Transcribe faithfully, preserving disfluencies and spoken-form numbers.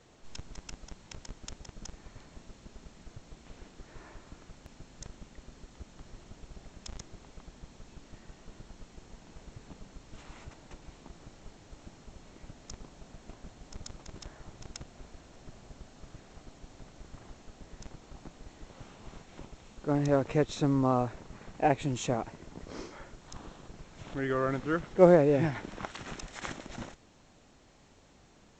Going to catch some uh, action shot. Ready to go running through? Go ahead, yeah. yeah.